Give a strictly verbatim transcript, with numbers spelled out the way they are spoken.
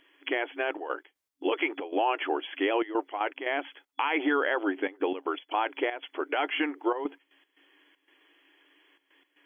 Podcast Network. Looking to launch or scale your podcast? I Hear Everything delivers podcast production, growth,